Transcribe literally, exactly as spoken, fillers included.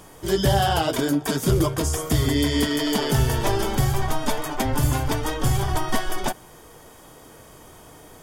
لا بنت ثم قصتي